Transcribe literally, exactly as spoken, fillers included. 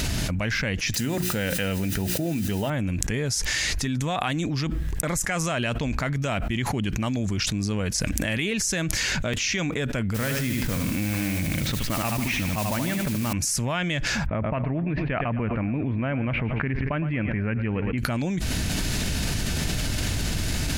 Большая четверка, Вимпелком, Билайн, эм тэ эс, Теле два, они уже рассказали о том, когда переходят на новые, что называется, рельсы. Чем это грозит, собственно, обычным абонентам, нам с вами. Подробности об этом мы узнаем у нашего корреспондента из отдела экономики.